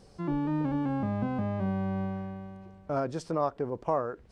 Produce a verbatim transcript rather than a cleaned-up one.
uh, just an octave apart.